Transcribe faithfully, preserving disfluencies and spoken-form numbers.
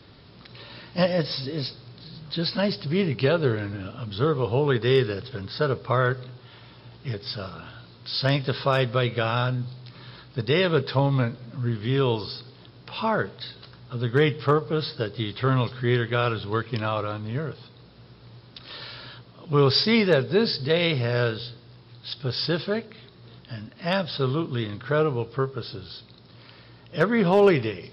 And it's, it's just nice to be together and observe a holy day that's been set apart. It's uh, sanctified by God. The Day of Atonement reveals part of the great purpose that the eternal Creator God is working out on the earth. We'll see that this day has specific and absolutely incredible purposes. Every holy day